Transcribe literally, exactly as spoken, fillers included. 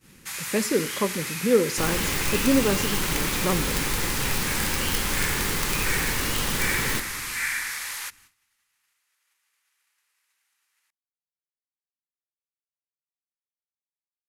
Professor of Cognitive Neuroscience at University College London.